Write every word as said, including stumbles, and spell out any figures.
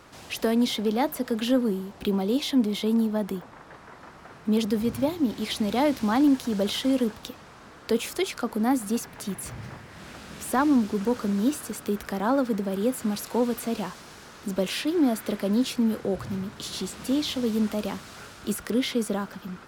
что они шевелятся как живые при малейшем движении воды. Между ветвями их шныряют маленькие и большие рыбки, точь-в-точь, как у нас здесь птицы. В самом глубоком месте стоит коралловый дворец морского царя с большими остроконечными окнами из чистейшего янтаря и с крышей из раковин.